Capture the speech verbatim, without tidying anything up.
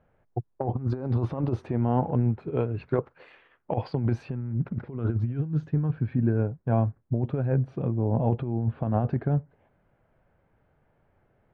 Auch ein sehr interessantes Thema und äh, ich glaube auch so ein bisschen ein polarisierendes Thema für viele, ja, Motorheads, also Autofanatiker.